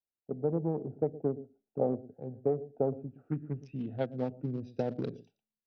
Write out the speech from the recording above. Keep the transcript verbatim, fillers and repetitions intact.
The minimal effective dose and best dosage frequency have not been established.